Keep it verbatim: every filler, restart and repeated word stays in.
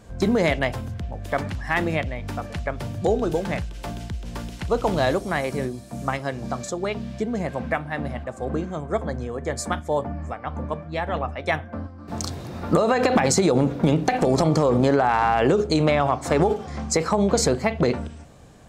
chín mươi héc này, một trăm hai mươi héc này và một trăm bốn mươi bốn héc. Với công nghệ lúc này thì màn hình tần số quét chín mươi héc và một trăm hai mươi héc đã phổ biến hơn rất là nhiều ở trên smartphone và nó cũng có giá rất là phải chăng. Đối với các bạn sử dụng những tác vụ thông thường như là lướt email hoặc Facebook sẽ không có sự khác biệt